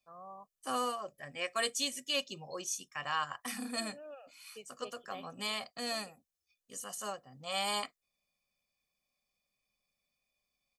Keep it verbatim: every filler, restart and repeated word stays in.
ああ。そうだね。これチーズケーキも美味しいから、うんうん。チーズそことかケーキ大好き。もね、うん、良さそうだね。